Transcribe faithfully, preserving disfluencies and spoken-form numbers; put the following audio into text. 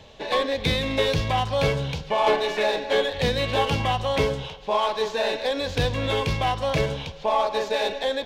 Any Guinness bottle, forty cent. Any any John bottle, forty cent. Any seven up bottle, forty cent. Any